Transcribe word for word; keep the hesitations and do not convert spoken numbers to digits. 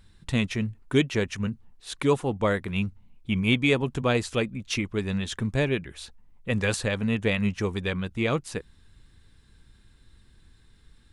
attention, good judgment, skillful bargaining, he may be able to buy slightly cheaper than his competitors, and thus have an advantage over them at the outset.